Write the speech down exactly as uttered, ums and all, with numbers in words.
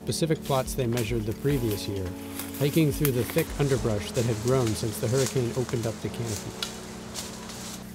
Specific plots they measured the previous year, hiking through the thick underbrush that had grown since the hurricane opened up the canopy.